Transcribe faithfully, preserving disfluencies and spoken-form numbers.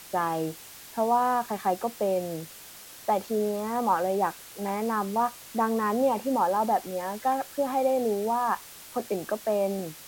ใจเพราะว่าใครๆก็เป็นแต่ทีเนี้ยหมอเลยอยากแนะนำว่าดังนั้นเนี่ยที่หมอเล่าแบบนี้ก็เพื่อให้ได้รู้ว่าคนอื่นก็เป็น